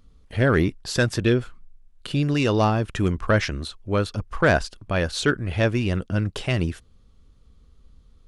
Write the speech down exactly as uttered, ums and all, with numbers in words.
Harry, sensitive, keenly alive to impressions, was oppressed by a certain heavy and uncanny